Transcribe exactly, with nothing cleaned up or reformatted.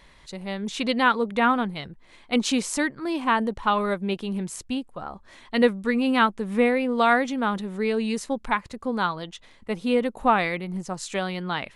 to him, she did not look down on him, and she certainly had the power of making him speak well, and of bringing out the very large amount of real useful practical knowledge that he had acquired in his Australian life.